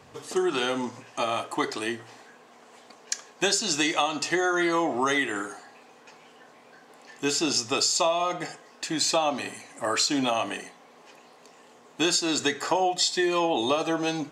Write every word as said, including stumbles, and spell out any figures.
Through them uh, quickly. This is the Ontario Raider. This is the Sog Tusami or Tsunami. This is the Cold Steel Leatherman